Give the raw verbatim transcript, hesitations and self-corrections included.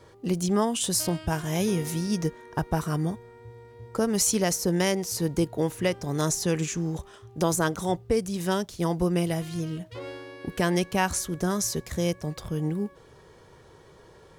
Les dimanches sont pareils, vides apparemment, comme si la semaine se dégonflait en un seul jour, dans un grand paix divin qui embaumait la ville, ou qu'un écart soudain se créait entre nous,